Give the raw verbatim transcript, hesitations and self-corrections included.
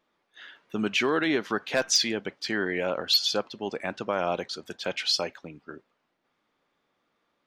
The majority of "Rickettsia" bacteria are susceptible to antibiotics of the tetracycline group.